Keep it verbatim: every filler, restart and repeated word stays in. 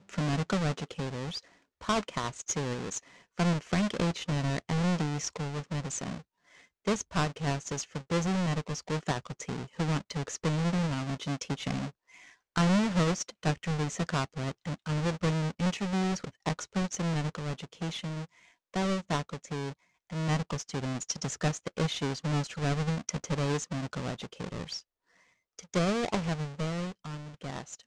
for Medical Educators podcast series from the Frank H. Netter M D School of Medicine. This podcast is for busy medical school faculty who want to expand their knowledge in teaching. I'm your host, Doctor Lisa Coplett, and I will bring you interviews with experts in medical education, fellow faculty, and medical students to discuss the issues most relevant to today's medical educators. Today, I have a very honored guest,